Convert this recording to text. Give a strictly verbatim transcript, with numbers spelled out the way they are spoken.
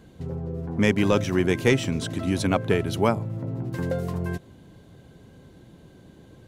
Maybe luxury vacations could use an update as well.